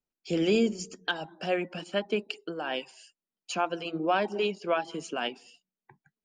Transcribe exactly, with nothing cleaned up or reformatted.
He lived a peripatetic life, travelling widely throughout his life.